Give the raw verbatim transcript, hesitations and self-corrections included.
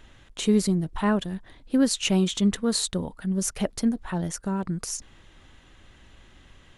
Choosing the powder, he was changed into a stork and was kept in the palace gardens.